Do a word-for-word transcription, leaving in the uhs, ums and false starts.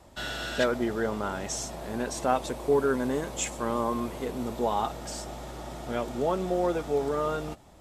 That would be real nice. And it stops a quarter of an inch from hitting the blocks. We got one more that will run